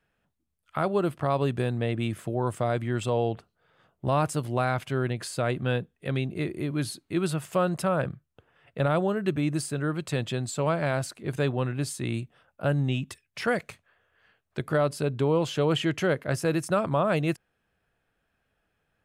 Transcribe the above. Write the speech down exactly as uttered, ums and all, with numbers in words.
I would have probably been maybe four or five years old. Lots of laughter and excitement. I mean, it, it was it was a fun time. And I wanted to be the center of attention, so I asked if they wanted to see a neat trick. The crowd said, "Doyle, show us your trick." I said, "It's not mine. It's